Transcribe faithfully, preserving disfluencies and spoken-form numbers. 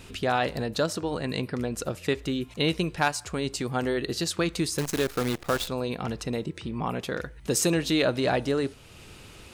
P I and adjustable in increments of fifty. Anything past twenty-two hundred is just way too sensitive for me personally on a ten eighty p monitor. The synergy of the ideally